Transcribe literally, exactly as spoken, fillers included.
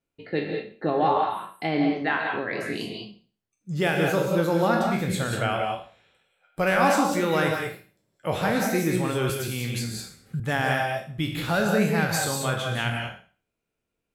could go off, and that worries me. Yeah, there's a, there's a lot to be concerned about. But I also feel like Ohio State is one of those teams that, because they have so much nat-